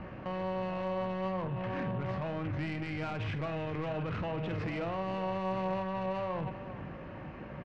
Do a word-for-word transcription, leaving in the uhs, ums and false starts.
بخوان زینه اشرار را به خاک سیاه.